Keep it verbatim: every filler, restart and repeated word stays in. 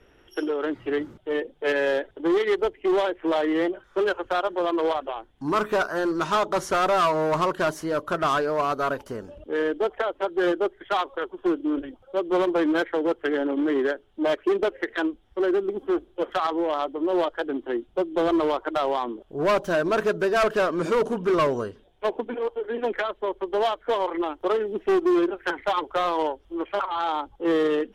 la oran jiray ee dadkii dadkii waa islaayeen kulli khasaaro badan waa dhacay marka maxaa khasaaro oo halkaasi ka dhacay oo aad aragteen ee dadkaas hadda dadka shacabka ku soo duulay dad badan bay meesha uga tageen oo meeyda laakiin dadka kan kulli dad lagu soo shacab oo ah dadna waa ka dhintay dad badanna waa ka dhaawacmay waa tahay marka dagaalka muxuu ku bilowday ku bilowday ciidankaas oo toddobaad ka horna horay ugu soo duulay dadka shacabka oo mushaaca ee